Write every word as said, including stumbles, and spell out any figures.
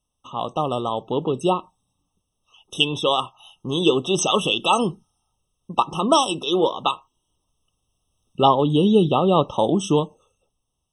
跑到了老伯伯家。听说你有只小水缸，把它卖给我吧。老爷爷摇摇头说，